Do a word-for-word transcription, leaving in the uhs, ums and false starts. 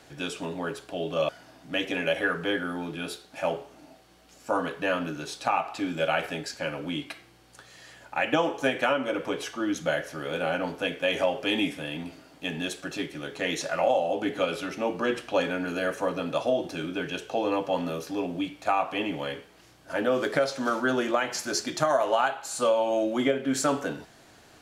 This one where it's pulled up, making it a hair bigger will just help firm it down to this top too that I think is kind of weak. I don't think I'm going to put screws back through it. I don't think they help anything in this particular case at all, because there's no bridge plate under there for them to hold to. They're just pulling up on those little weak top anyway. I know the customer really likes this guitar a lot, so we got to do something.